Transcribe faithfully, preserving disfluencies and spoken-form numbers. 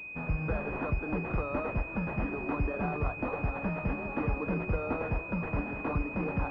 Baddest up in the club, you the one that I like. Yeah, with the thug, we just want to get high.